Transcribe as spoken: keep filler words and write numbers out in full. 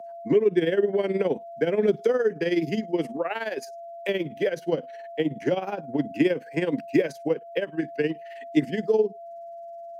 Little did everyone know that on the third day he was rise. And guess what? And God would give him, guess what? Everything. If you go